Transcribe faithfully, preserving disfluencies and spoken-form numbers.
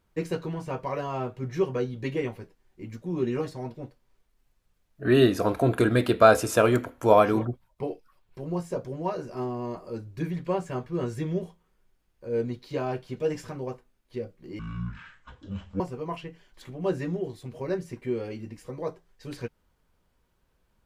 Dès que ça commence à parler un peu dur, bah il bégaye en fait. Et du coup, les gens ils s'en rendent compte. Oui, ils se rendent compte que le mec est pas assez sérieux pour pouvoir aller Tu au vois. bout. Pour, pour moi, c'est ça. Pour moi, un, euh, De Villepin, c'est un peu un Zemmour, euh, mais qui a qui est pas d'extrême droite. Qui a, et moi, ça peut marcher. Parce que pour moi, Zemmour, son problème, c'est qu'il est d'extrême droite. Sinon, il serait